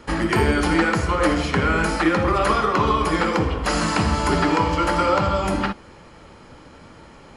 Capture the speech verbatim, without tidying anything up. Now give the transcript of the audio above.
Где же я свое счастье проворонил? Быть может, там